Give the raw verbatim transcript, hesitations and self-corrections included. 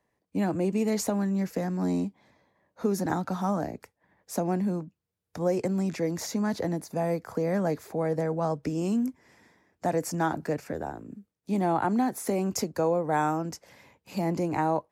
You know, maybe there's someone in your family who's an alcoholic, someone who blatantly drinks too much and it's very clear, like for their well-being, that it's not good for them. You know, I'm not saying to go around handing out